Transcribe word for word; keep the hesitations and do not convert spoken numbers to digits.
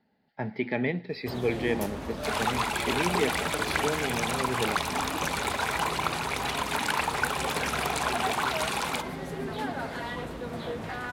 Anticamente si svolgevano festeggiamenti civili e processioni in onore della santa.